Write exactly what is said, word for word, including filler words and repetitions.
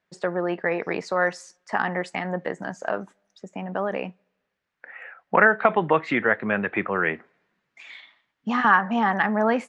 just a really great resource to understand the business of sustainability. What are a couple books you'd recommend that people read? Yeah, man, I'm really